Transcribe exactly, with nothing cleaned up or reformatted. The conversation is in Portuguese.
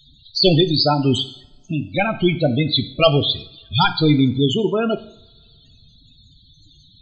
são revisados gratuitamente para você. Hackley Limpeza Urbana,